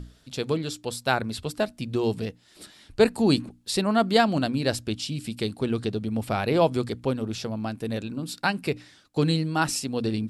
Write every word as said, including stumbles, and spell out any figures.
cioè voglio spostarmi, spostarti dove? Per cui se non abbiamo una mira specifica in quello che dobbiamo fare, è ovvio che poi non riusciamo a mantenerli, non, anche con il massimo delle